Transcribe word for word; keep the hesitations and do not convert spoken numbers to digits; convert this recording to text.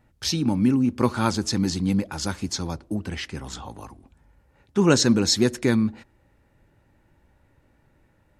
Přímo miluji procházet se mezi nimi a zachycovat útržky rozhovorů. Tuhle jsem byl svědkem